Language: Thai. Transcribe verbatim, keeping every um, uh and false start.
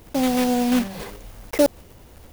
คือ